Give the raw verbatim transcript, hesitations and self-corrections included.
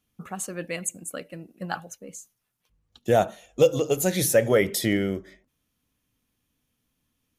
impressive advancements like in, in that whole space. Yeah. Let, let's actually segue to